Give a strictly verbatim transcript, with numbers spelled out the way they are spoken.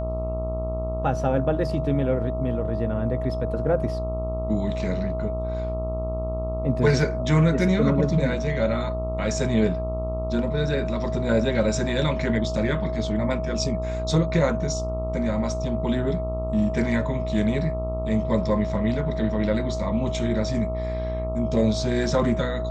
Pasaba el baldecito y me lo, re- me lo rellenaban de crispetas gratis. Uy, qué rico. Pues Entonces, eh, yo no he ese tenido fue la uno de los oportunidad de primeros. llegar a, a ese nivel. Yo no he tenido lle- la oportunidad de llegar a ese nivel, aunque me gustaría porque soy un amante al cine. Solo que antes tenía más tiempo libre y tenía con quién ir en cuanto a mi familia, porque a mi familia le gustaba mucho ir al cine. Entonces, ahorita